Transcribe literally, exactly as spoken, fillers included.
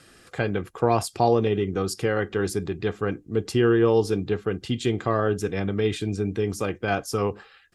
kind of cross-pollinating those characters into different materials and different teaching cards and animations and things like that. So